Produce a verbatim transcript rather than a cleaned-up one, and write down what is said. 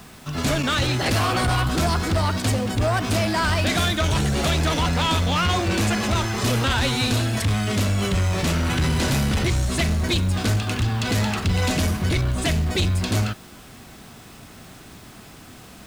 Tonight they're gonna rock, rock, rock till broad daylight. They're going to rock, going to rock around the clock tonight. Hit the beat, hit the beat.